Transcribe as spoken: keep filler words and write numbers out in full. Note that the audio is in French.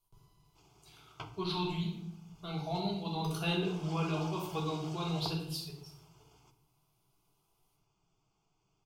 Aujourd'hui, un grand nombre d'entre elles voient leur offre d'emploi non satisfaite.